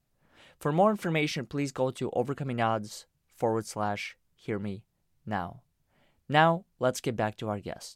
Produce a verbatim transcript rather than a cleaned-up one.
For more information, please go to overcoming odds forward slash hear me now. Now, let's get back to our guest.